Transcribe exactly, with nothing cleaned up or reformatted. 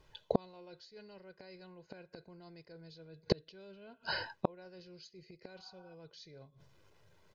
Quan l'elecció no recaiga en l'oferta econòmica més avantatjosa, haurà de justificar-se l'elecció.